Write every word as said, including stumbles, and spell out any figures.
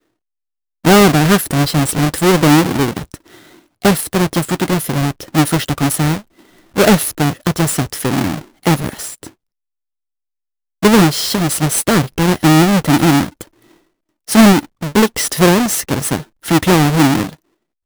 Jag har bara haft den känslan två gånger i livet. Efter att jag fotograferat min första konsert och efter att jag sett filmen Everest. Det var en känsla starkare än någonting annat. Som en blixtförälskelse från klar himmel